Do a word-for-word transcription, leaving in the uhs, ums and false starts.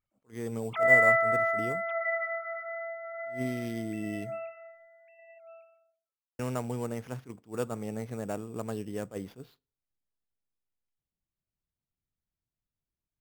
porque me gusta la verdad bastante el frío y tiene una muy buena infraestructura también en general la mayoría de países.